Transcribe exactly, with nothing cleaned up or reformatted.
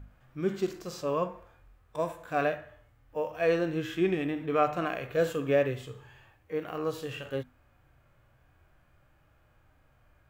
ma jirto sabab qof kale oo aydan heshiinaynin dhibaatana ay ka soo gaarayso in Allah si shaqeeyo